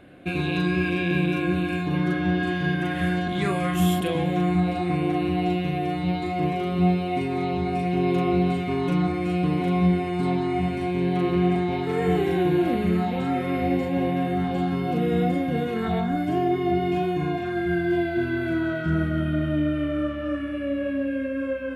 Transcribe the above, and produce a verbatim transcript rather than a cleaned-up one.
Your stone.